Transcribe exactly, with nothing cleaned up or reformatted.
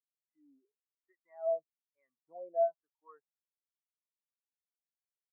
to sit down and join us. Of course,